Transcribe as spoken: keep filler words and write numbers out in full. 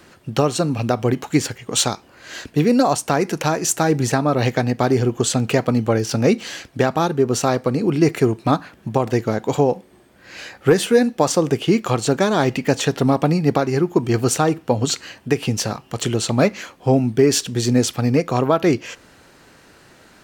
दर्जनभन्दा बढी पुगिसकेको छ। विभिन्न अस्थायी तथा स्थायी भिजामा रहेका नेपालीहरूको सङ्ख्या पनि बढेसँगै व्यापार व्यवसाय पनि उल्लेख्य रूपमा बढ्दै गएको हो। रेस्टुरेन्ट पसलदेखि घरजग्गा र आइटीका क्षेत्रमा पनि नेपालीहरूको व्यावसायिक पहुँच देखिन्छ। पछिल्लो समय होम बेस्ड बिजनेस भनिने घरबाटै